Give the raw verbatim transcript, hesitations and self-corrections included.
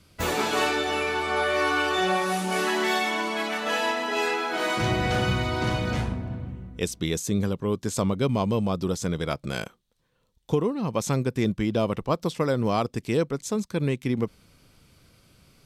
S B S Sinhala ප්‍රවෘත්ති සමග මම මధుරසන විරත්න. කොරෝනා වසංගතයෙන් පීඩාවට පත් ඔස්ට්‍රේලියානු ආර්ථිකය ප්‍රතිසංස්කරණය කිරීම